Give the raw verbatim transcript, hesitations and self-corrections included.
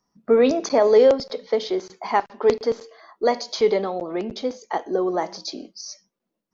Green-talused fishes have greatest latitudinal ranges at low latitudes.